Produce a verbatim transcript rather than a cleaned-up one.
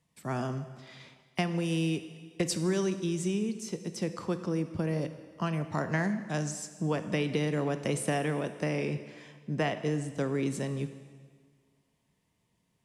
from. And we, it's really easy to, to quickly put it on your partner as what they did or what they said or what they, that is the reason you